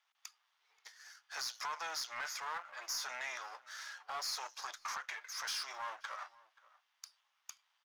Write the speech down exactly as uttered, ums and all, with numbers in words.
His brothers Mithra and Sunil also played cricket for Sri Lanka.